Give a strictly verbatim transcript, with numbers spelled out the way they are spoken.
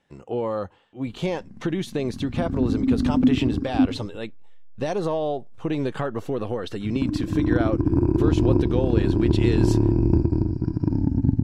or we can't produce things through capitalism because competition is bad or something. Like, that is all putting the cart before the horse, that you need to figure out first what the goal is, which is